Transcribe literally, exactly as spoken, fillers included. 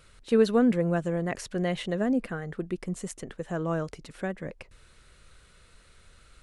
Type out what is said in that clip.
She was wondering whether an explanation of any kind would be consistent with her loyalty to Frederick.